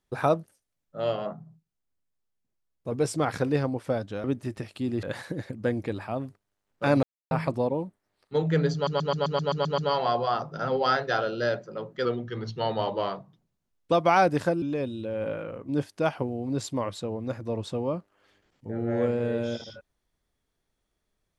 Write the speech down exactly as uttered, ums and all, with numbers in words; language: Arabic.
الحظ. اه. طب اسمع، خليها مفاجأة، بدي تحكي لي بنك الحظ طب انا احضره. ممكن نسمع نسمع نسمع نسمع مع بعض، انا هو عندي على اللاب، لو كده ممكن نسمعه مع بعض. طب عادي، خلي الليل آه، بنفتح وبنسمعه سوا، بنحضره سوا. و تمام ماشي.